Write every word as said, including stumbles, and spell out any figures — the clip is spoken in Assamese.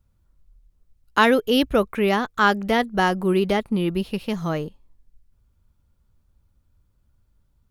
আৰু এই প্ৰক্ৰিয়া আগদাঁত বা গুড়িদাঁত নিৰ্বিশেষে হয়।